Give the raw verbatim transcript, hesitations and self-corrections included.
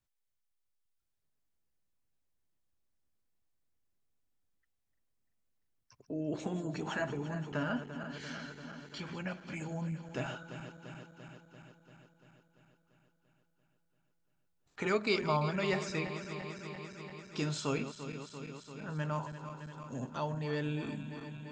Uh, qué buena pregunta. ¿Eh? Qué buena pregunta. Creo que más o menos ya sé quién soy, al menos a un nivel